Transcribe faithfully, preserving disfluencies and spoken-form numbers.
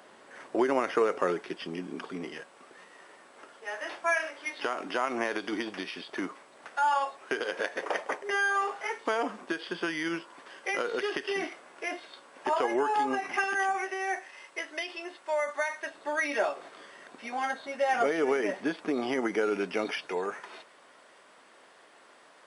Well, we don't want to show that part of the kitchen. You didn't clean it yet. Yeah, this part of the kitchen... John, John had to do his dishes, too. Oh. No, it's... Well, this is a used uh, a kitchen. A, it's it's all a working on that counter kitchen. Over there is makings for breakfast burritos. If you want to see that, I'll wait, wait. This thing here we got at a junk store.